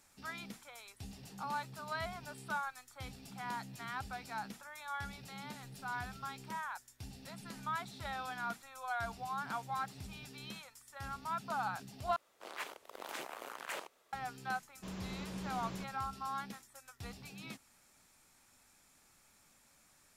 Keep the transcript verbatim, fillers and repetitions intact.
Briefcase. I like to lay in the sun and take a cat nap. I got three army men inside of my cap. This is my show and I'll do what I want. I'll watch T V and sit on my butt. What? I have nothing to do, so I'll get online and send a vid to you.